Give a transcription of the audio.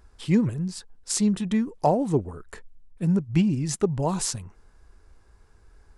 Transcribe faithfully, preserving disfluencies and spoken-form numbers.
Humans seem to do all the work, and the bees the bossing.